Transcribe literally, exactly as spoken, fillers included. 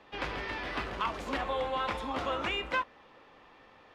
I was never one to believe that.